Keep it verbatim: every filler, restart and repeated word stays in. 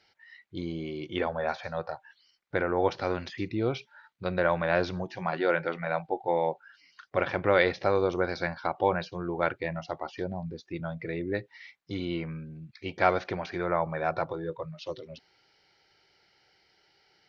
y, y la humedad se nota. Pero luego he estado en sitios donde la humedad es mucho mayor, entonces me da un poco... Por ejemplo, he estado dos veces en Japón, es un lugar que nos apasiona, un destino increíble, y, y cada vez que hemos ido la humedad ha podido con nosotros. Nos